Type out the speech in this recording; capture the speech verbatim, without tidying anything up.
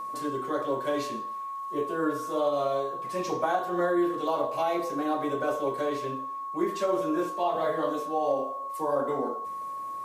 to the correct location. If there's uh, potential bathroom areas with a lot of pipes, it may not be the best location. We've chosen this spot right here on this wall for our door.